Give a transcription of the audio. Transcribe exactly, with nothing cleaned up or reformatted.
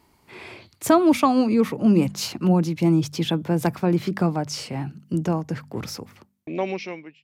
Co muszą już umieć młodzi pianiści, żeby zakwalifikować się do tych kursów? No muszą być